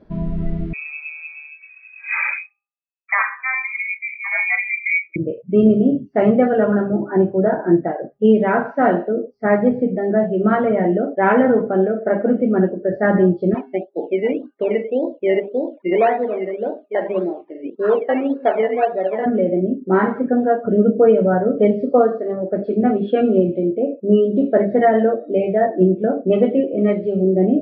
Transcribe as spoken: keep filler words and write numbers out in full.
దీనిని సైంధవ లవణము అని కూడా అంటారు. ఈ రాక్ సాల్ట్ సహజ సిద్ధంగా హిమాలయాల్లో రాళ్ల రూపంలో ప్రకృతి మనకు ప్రసాదించిన ఉప్పు. ఇది తెలుపు, ఎరుపు, గులాబీ రంగుల్లో లభ్యమవుతుంది. ఏ పని సవ్యంగా జరగడం లేదని మానసికంగా కృంగిపోయేవారు తెలుసుకోవాల్సిన ఒక చిన్న విషయం ఏంటంటే, మీ ఇంటి పరిసరాల్లో లేదా ఇంట్లో నెగటివ్ ఎనర్జీ ఉందని